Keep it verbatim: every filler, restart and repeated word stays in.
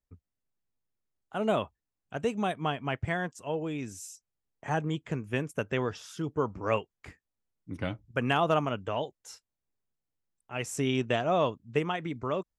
I don't know. I think my, my, my parents always had me convinced that they were super broke. Okay. But now that I'm an adult, I see that, oh, they might be broke,